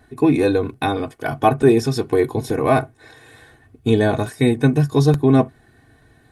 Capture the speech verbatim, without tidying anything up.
Uy, a lo- a- aparte de eso se puede conservar. Y la verdad es que hay tantas cosas que uno